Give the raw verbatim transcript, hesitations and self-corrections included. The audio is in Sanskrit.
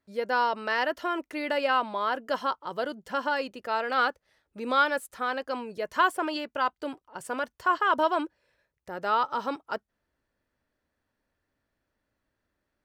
यदा म्यारथान्क्रीडया मार्गः अवरुद्धः इति कारणात् विमानस्थानकं यथासमये प्राप्तुम् असमर्थः अभवं तदा अहम् अत्यन्तं व्यग्रः अभवम्।